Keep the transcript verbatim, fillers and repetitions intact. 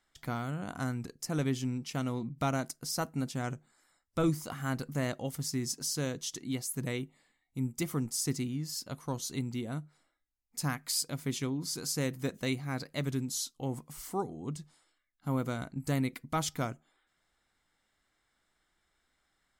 and television channel Bharat Satnachar both had their offices searched yesterday in different cities across India. Tax officials said that they had evidence of fraud. However, Dainik Bhaskar